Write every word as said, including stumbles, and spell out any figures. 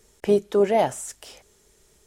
pittoresk